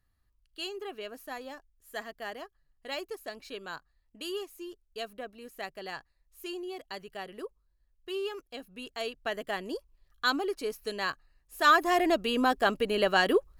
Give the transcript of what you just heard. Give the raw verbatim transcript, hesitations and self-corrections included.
కేంద్ర వ్యవసాయ, సహకార, రైతు సంక్షేమ డిఎసి ఎఫ్డబ్ల్యూ శాఖల సీనియర్ అధికారులు పిఎంఎఫ్బిఐ పథకాన్ని అమలు చేస్తున్న సాధారణ బీమా కంపెనీల వారు